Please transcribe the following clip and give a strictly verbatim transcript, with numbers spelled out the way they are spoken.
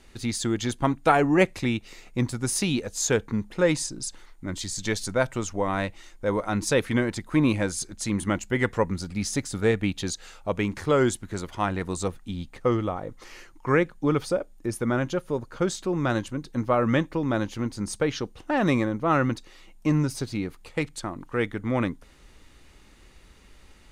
sewage is pumped directly into the sea at certain places. And she suggested that was why they were unsafe. You know, eThekwini has, it seems, much bigger problems. At least six of their beaches are being closed because of high levels of E. coli. Greg Olofse is the manager for the Coastal Management, Environmental Management and Spatial Planning and Environment in the city of Cape Town. Greg, good morning.